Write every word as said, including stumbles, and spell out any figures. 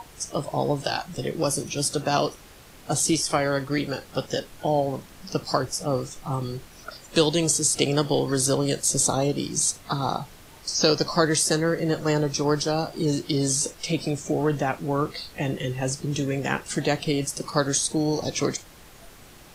of all of that, that it wasn't just about a ceasefire agreement, but that all the parts of um, building sustainable, resilient societies. Uh, so the Carter Center in Atlanta, Georgia is, is taking forward that work and, and has been doing that for decades. The Carter School at George